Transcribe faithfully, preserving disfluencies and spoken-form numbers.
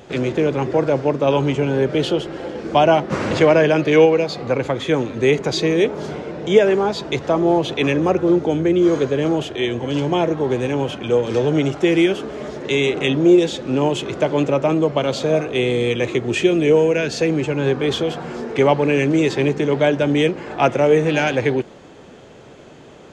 El Ministerio de Transporte aporta dos millones de pesos para llevar adelante obras de refacción de esta sede y además estamos en el marco de un convenio que tenemos, eh, un convenio marco que tenemos lo, los dos ministerios. Eh, el MIDES nos está contratando para hacer eh, la ejecución de obras, seis millones de pesos que va a poner el MIDES en este local también a través de la, la ejecución.